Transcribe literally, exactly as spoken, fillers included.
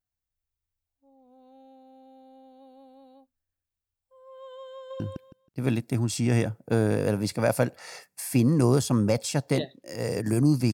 Det er vel lidt det, hun siger her. Øh, eller vi skal i hvert fald finde noget, som matcher den Ja. øh, lønudvikling.